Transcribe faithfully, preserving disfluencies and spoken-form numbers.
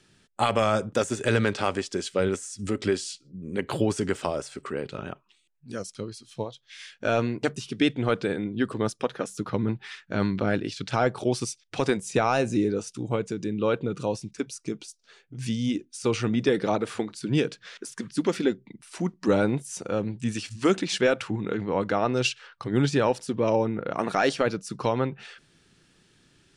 Aber das ist elementar wichtig, weil es wirklich eine große Gefahr ist für Creator, ja. Ja, das glaube ich sofort. Ähm, ich habe dich gebeten, heute in UCommerce Podcast zu kommen, ähm, weil ich total großes Potenzial sehe, dass du heute den Leuten da draußen Tipps gibst, wie Social Media gerade funktioniert. Es gibt super viele Food-Brands, ähm, die sich wirklich schwer tun, irgendwie organisch Community aufzubauen, an Reichweite zu kommen.